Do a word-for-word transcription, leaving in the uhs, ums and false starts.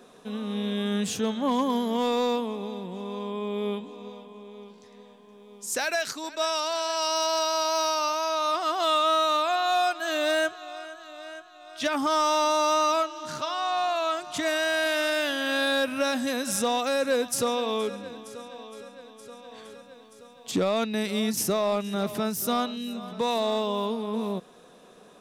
شما سر خوبان جهان خاک ره زائرتان جان عیسی نفسان با